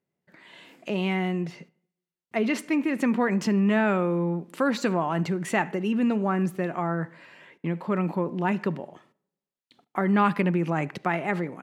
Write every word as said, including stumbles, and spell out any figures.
And I just think that it's important to know, first of all, and to accept that even the ones that are, you know, quote unquote, likable are not going to be liked by everyone.